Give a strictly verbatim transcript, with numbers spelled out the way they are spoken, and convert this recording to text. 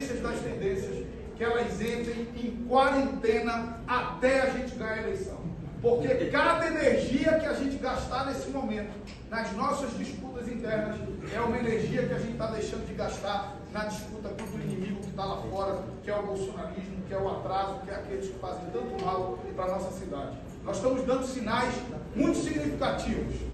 das tendências que elas entrem em quarentena até a gente ganhar a eleição. Porque cada energia que a gente gastar nesse momento, nas nossas disputas internas, é uma energia que a gente está deixando de gastar na disputa contra o inimigo que está lá fora, que é o bolsonarismo, que é o atraso, que é aqueles que fazem tanto mal para a nossa cidade. Nós estamos dando sinais muito significativos.